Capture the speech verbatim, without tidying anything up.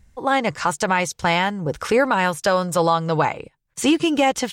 Outline a customized plan with clear milestones along the way, so you can get to